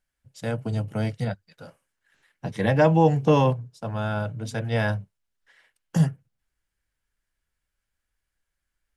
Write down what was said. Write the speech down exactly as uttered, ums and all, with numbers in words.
saya punya proyeknya gitu. Akhirnya gabung tuh sama dosennya.